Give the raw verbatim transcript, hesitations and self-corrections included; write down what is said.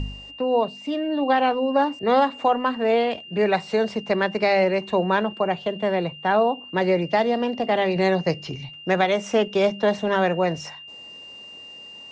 tuvo sin lugar a dudas nuevas formas de violación sistemática de derechos humanos por agentes del Estado, mayoritariamente Carabineros de Chile. Me parece que esto es una vergüenza.